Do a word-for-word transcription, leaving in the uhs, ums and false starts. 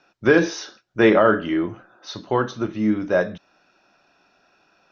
This, they argue, supports the view that